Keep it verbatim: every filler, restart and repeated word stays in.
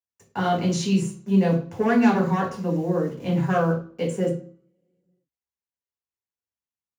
Um, and she's, you know, pouring out her heart to the Lord, and her it says